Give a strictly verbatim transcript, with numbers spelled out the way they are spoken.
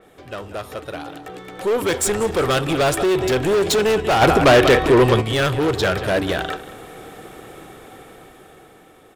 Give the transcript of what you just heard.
ਲਾਉਣ ਦਾ ਖਤਰਾ। ਕੋਵੈਕਸਿਨ ਨੂੰ ਪ੍ਰਵਾਨਗੀ ਵਾਸਤੇ ਡਬਲਿਊ ਐਚ ਓ ਨੇ ਭਾਰਤ ਬਾਇਓਟੈਕ ਕੋਲੋਂ ਮੰਗੀਆਂ ਹੋਰ ਜਾਣਕਾਰੀਆਂ।